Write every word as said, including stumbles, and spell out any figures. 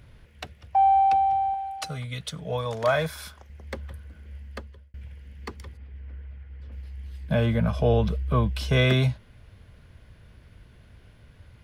until you get to oil life. Now you're going to hold OK.